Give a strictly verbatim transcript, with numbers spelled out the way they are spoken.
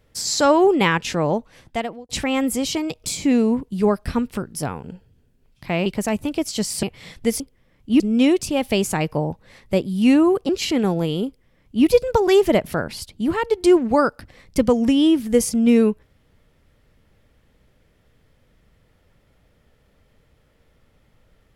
so natural that it will transition to your comfort zone. Okay? Because I think it's just so, this new T F A cycle that you intentionally, you didn't believe it at first. You had to do work to believe this new